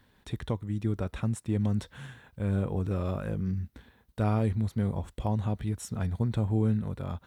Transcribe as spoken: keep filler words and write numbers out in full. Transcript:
TikTok-Video, da tanzt jemand äh, oder ähm, da, ich muss mir auf Pornhub jetzt einen runterholen oder